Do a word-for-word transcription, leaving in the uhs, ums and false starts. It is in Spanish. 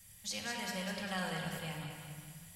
Nos llega desde el otro lado del océano.